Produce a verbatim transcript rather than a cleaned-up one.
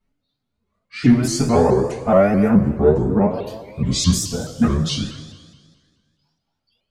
She was survived by a younger brother Robert and a sister Nancy.